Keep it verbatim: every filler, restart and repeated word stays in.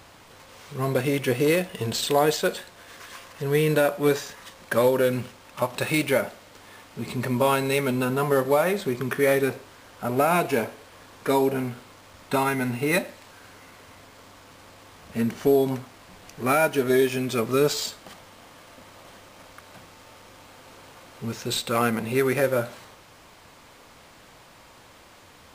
rhombohedra here and slice it, and we end up with golden octahedra. We can combine them in a number of ways. We can create a, a larger golden diamond here and form larger versions of this with this diamond. Here we have a